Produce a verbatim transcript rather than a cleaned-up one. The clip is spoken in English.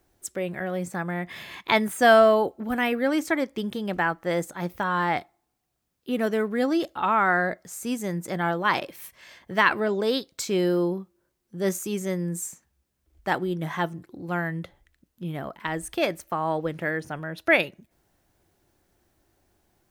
spring, early summer. And so when I really started thinking about this, I thought, you know, there really are seasons in our life that relate to the seasons that we have learned, you know, as kids: fall, winter, summer, spring.